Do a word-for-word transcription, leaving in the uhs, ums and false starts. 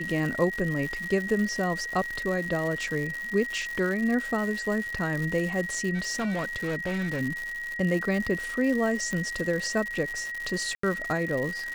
began openly to give themselves up to idolatry, which, during their father's lifetime, they had seemed somewhat to abandon, and they granted free license to their subjects to serve idols,